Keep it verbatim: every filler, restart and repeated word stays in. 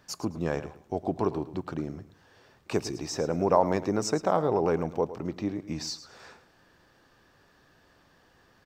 com o dinheiro ou com o produto do crime, quer dizer, isso era moralmente inaceitável. A lei não pode permitir isso.